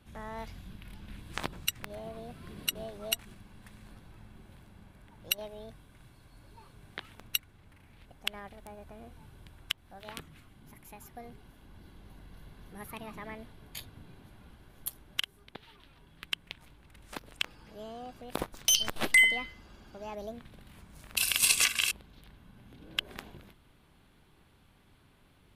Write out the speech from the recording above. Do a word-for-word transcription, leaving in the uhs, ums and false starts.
ஆறு ஏழு ஏழு ஏழு इतना ऑर्डर कर देते हैं। हो गया सक्सेसफुल। बहुत सारे का सामान ये फिर कर दिया। हो गया बिलिंग।